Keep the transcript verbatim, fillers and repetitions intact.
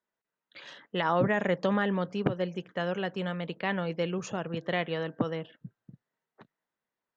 La obra retoma el motivo del dictador latinoamericano y del uso arbitrario del poder.